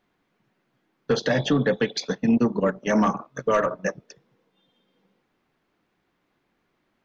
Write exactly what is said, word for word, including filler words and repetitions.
The statue depicts the Hindu god Yama, the god of death.